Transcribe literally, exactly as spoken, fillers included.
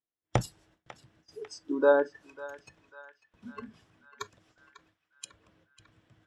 Let's do that.